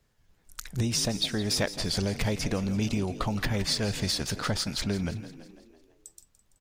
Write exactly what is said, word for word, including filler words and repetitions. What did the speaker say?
These sensory receptors are located on the medial concave surface of the crescent's lumen.